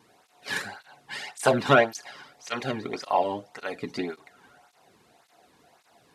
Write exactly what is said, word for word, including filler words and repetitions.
sometimes, sometimes it was all that I could do.